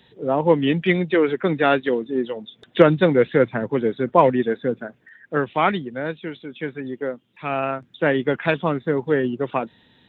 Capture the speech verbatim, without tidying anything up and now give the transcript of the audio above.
然后民兵就是更加有这种专政的色彩或者是暴力的色彩。而法理呢，就是却是一个它在一个开放社会、一个法